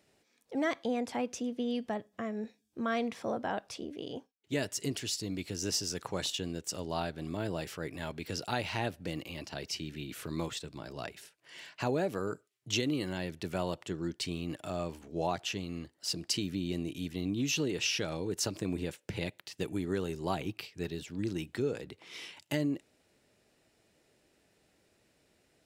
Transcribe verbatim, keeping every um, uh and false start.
I'm not anti-T V, but I'm mindful about T V. Yeah, it's interesting because this is a question that's alive in my life right now because I have been anti-T V for most of my life. However, Jenny and I have developed a routine of watching some T V in the evening, usually a show. It's something we have picked that we really like, that is really good. And